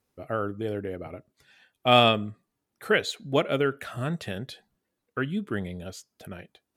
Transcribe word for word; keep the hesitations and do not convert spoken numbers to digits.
or the other day about it. Um, Chris, what other content are you bringing us tonight?